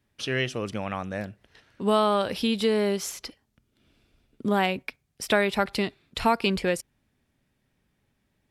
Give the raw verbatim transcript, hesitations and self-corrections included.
serious? What was going on then? Well, he just like started talk to, talking to us.